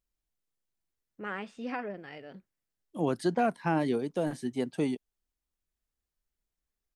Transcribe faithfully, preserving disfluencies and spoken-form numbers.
马来西亚人来的。我知道他有一段时间退